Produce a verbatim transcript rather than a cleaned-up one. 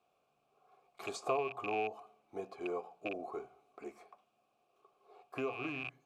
Kristalklar met haar ogenblik. Curlu